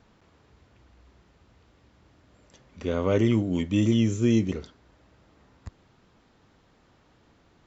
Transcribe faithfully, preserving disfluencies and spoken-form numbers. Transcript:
говорю убери из игр